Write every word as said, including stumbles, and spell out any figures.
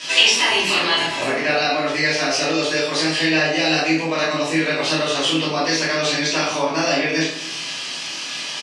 Estar informado. Hola, ¿qué tal? Buenos días. Saludos de José Ángel Ayala. Tiempo para conocer y repasar los asuntos más destacados en esta jornada de viernes